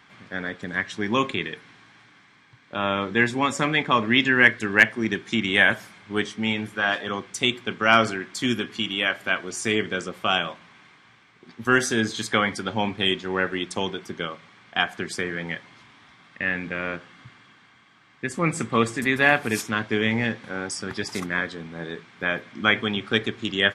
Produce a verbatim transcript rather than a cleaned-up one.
and I can actually locate it. Uh, there's one something called redirect directly to P D F, which means that it'll take the browser to the P D F that was saved as a file, versus just going to the home page or wherever you told it to go after saving it. And uh, this one's supposed to do that, but it's not doing it. Uh, so just imagine that it that like when you click a P D F